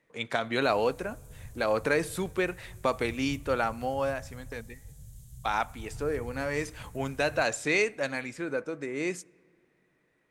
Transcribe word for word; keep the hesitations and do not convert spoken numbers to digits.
En cambio, la otra, la otra es súper papelito, la moda, ¿sí me entiendes? Papi, esto de una vez, un dataset, analice los datos de esto.